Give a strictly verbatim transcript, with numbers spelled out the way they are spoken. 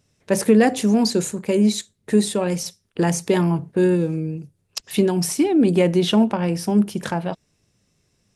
Parce que là, tu vois, on se focalise que sur l'as- l'aspect un peu euh, financier, mais il y a des gens, par exemple, qui traversent